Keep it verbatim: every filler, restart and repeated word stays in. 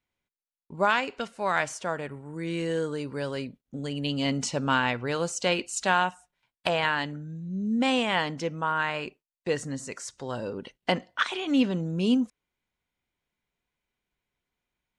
right before I started really, really leaning into my real estate stuff. And man, did my business explode. And I didn't even mean